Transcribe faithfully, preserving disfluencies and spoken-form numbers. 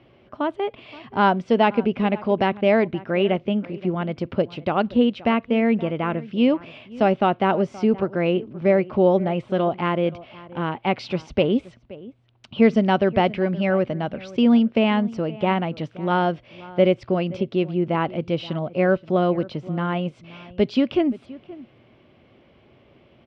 closet. Um, so that could be kind of cool back there. It'd be great, I think, if you wanted to put your dog cage back there and get it out of view. So I thought that was super great. Very cool. Nice little added uh, extra space. Here's another bedroom here with another ceiling fan. So again, I just love that it's going to give you that additional airflow, which is nice. But you can